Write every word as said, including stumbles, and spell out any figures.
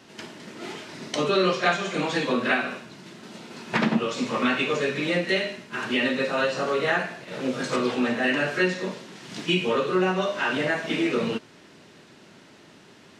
Otro de los casos que hemos encontrado. Los informáticos del cliente habían empezado a desarrollar un gestor documental en Alfresco y, por otro lado, habían adquirido